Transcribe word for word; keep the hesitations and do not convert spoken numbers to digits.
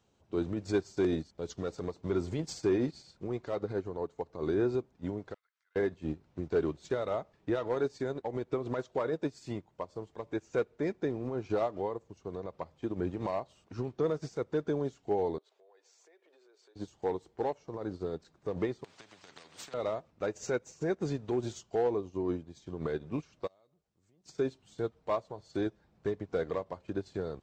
dois mil e dezesseis, nós começamos as primeiras vinte e seis, um em cada regional de Fortaleza e um em cada C R E D do interior do Ceará. E agora, esse ano, aumentamos mais quarenta e cinco, passamos para ter setenta e um já agora funcionando a partir do mês de março. Juntando essas setenta e uma escolas com as cento e dezesseis escolas profissionalizantes, que também são tempo integral do Ceará, das setecentas e doze escolas hoje de ensino médio do Estado, vinte e seis por cento passam a ser tempo integral a partir desse ano.